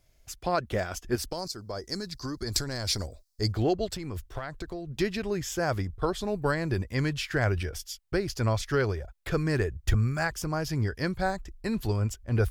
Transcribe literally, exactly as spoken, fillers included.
This podcast is sponsored by Image Group International, a global team of practical, digitally savvy personal brand and image strategists based in Australia, committed to maximizing your impact, influence, and authority